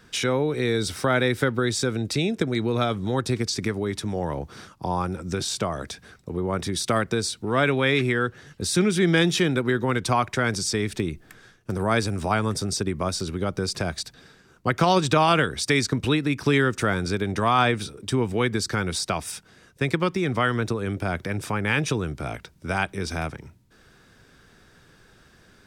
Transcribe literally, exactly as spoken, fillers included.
Show is Friday, February seventeenth, and we will have more tickets to give away tomorrow on The Start. But we want to start this right away here. As soon as we mentioned that we were going to talk transit safety and the rise in violence on city buses, we got this text. My college daughter stays completely clear of transit and drives to avoid this kind of stuff. Think about the environmental impact and financial impact that is having.